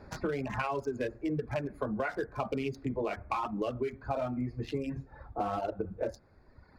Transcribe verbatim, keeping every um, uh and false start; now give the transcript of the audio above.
mastering houses as independent from record companies. People like Bob Ludwig cut on these machines. Uh, the,